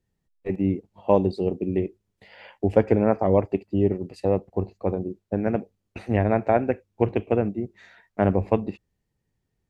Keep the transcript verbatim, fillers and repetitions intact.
دي خالص غير بالليل. وفاكر ان انا اتعورت كتير بسبب كرة القدم دي، لان انا يعني انا انت عندك كرة القدم دي انا بفضي فيها